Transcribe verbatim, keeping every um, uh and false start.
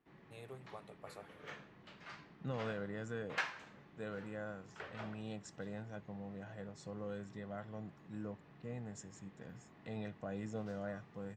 negro en cuanto al pasaje. No, deberías de, deberías, en mi experiencia como viajero, solo es llevarlo lo que necesites. En el país donde vayas, puedes